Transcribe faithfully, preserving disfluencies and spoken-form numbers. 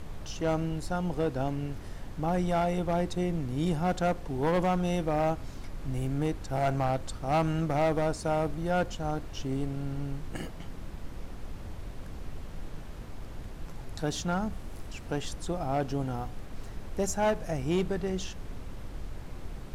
Chyam samhridam mayaivate nihata purvameva nimittan matram bhavasavyachachin. Krishna spricht zu Arjuna: Deshalb erhebe dich